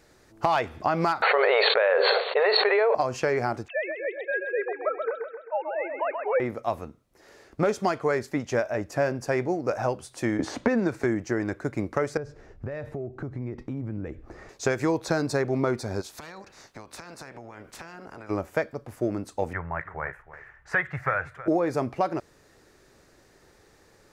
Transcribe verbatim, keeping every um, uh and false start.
Hi, I'm Matt from eSpares. In this video, I'll show you how to microwave oven. Most microwaves feature a turntable that helps to spin the food during the cooking process, therefore cooking it evenly. So if your turntable motor has failed, your turntable won't turn and it'll affect the performance of your microwave. Safety first, always unplug and